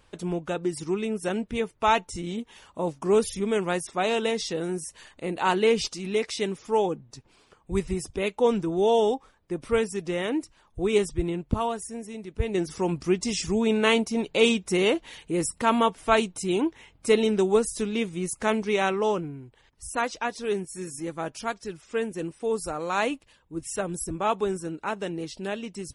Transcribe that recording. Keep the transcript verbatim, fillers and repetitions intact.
Mugabe's ruling ZANU-P F party of gross human rights violations and alleged election fraud. With his back on the wall, the president, who has been in power since independence from British rule in nineteen eighty, has come up fighting, telling the West to leave his country alone. Such utterances have attracted friends and foes alike, with some Zimbabweans and other nationalities